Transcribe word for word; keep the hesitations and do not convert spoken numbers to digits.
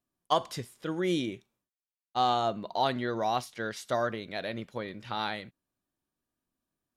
up to three um, on your roster starting at any point in time.